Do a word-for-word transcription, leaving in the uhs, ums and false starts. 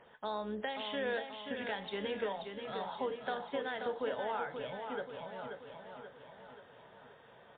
嗯，但是就是感觉那种嗯后到现在都会偶尔联系的朋友。